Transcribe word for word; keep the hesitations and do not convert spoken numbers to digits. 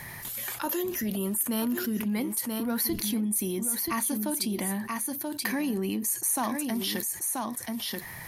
Other ingredients may include mint, roasted cumin seeds, asafoetida, curry leaves, salt, and sugar.